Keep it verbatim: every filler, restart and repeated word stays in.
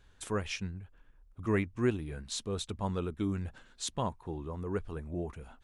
freshened. A great brilliance burst upon the lagoon, sparkled on the rippling water.